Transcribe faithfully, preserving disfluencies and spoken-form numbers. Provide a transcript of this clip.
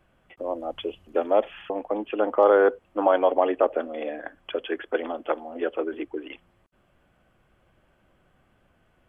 în acest demers, în condițiile în care numai normalitatea nu e ceea ce experimentăm în viața de zi cu zi.